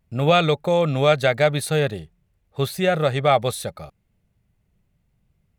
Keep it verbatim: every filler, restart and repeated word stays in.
ନୂଆ ଲୋକ ଓ ନୂଆ ଜାଗା ବିଷୟରେ, ହୁସିଆର୍ ରହିବା ଆବଶ୍ୟକ ।